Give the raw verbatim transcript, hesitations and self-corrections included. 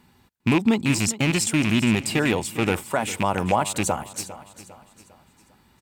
Movement uses industry-leading materials for their fresh modern watch designs.